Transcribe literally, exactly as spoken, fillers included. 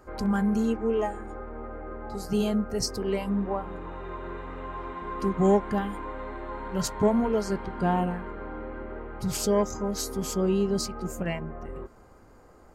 tu mandíbula, tus dientes, tu lengua, tu boca, los pómulos de tu cara, tus ojos, tus oídos y tu frente.